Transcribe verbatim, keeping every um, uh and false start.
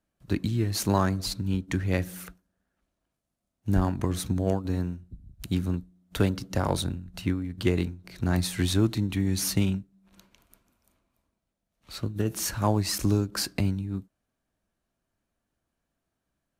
the E S lines need to have numbers more than even twenty thousand till you're getting nice result into your scene. So that's how it looks, and you